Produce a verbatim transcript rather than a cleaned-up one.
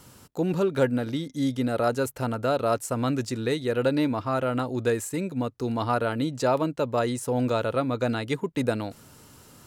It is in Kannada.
ಕುಂಭಲ್ಗಢ್ನಲ್ಲಿ ಈಗಿನ ರಾಜಸ್ಥಾನದ ರಾಜ್ಸಮಂದ್ ಜಿಲ್ಲೆ ಎರಡನೇ ಮಹಾರಾಣಾ ಉದಯ್ ಸಿಂಗ್ ಮತ್ತು ಮಹಾರಾಣಿ ಜಾವಂತ ಬಾಯಿ ಸೋಂಗಾರರ ಮಗನಾಗಿ ಹುಟ್ಟಿದನು.